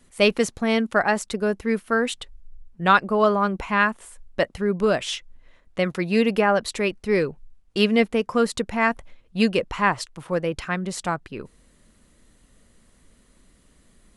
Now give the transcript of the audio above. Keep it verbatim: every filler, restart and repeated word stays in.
Safest plan for us to go through first? Not go along paths, but through bush. Then for you to gallop straight through. Even if they close to path, you get past before they time to stop you.